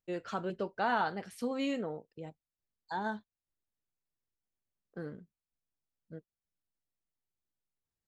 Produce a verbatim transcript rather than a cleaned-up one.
いう株とか、なんかそういうのをやった。うん。うん。